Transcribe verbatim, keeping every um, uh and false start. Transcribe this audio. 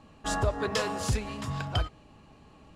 Stop and then see.